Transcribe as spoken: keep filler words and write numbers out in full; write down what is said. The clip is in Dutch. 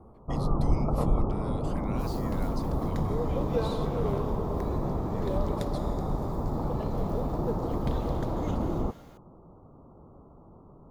iets doen voor de generatie die eraan zit te komen. Dus, uh,